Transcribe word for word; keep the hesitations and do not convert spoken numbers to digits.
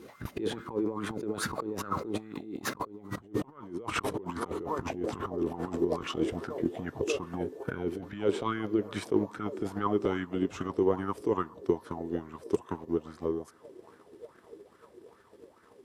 Jeżeli powie, mogliśmy temat spokojnie zamknąć i, i spokojnie wychodzić. Dokładnie, zawsze wchodzi trochę, później trochę nerwować, bo zaczynaliśmy te piłki niepotrzebnie wybijać, ale jednak gdzieś tam te, te zmiany tutaj byli przygotowani na wtorek, to co mówiłem, że wtorkowy mecz jest dla nas.